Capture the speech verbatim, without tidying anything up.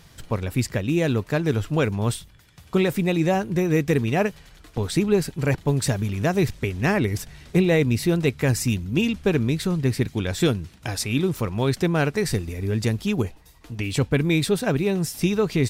por la Fiscalía Local de Los Muermos con la finalidad de determinar posibles responsabilidades penales en la emisión de casi mil permisos de circulación. Así lo informó este martes el diario El Llanquihue. Dichos permisos habrían sido gestionados